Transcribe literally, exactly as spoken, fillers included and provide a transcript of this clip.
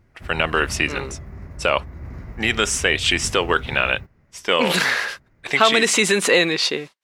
for a number of seasons. Mm. So, needless to say, she's still working on it. Still, I think How many seasons in is she?